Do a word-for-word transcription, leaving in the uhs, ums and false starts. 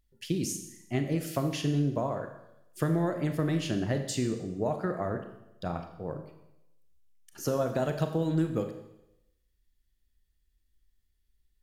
peace, and a functioning bar. For more information, head to walker art dot org. So I've got a couple new books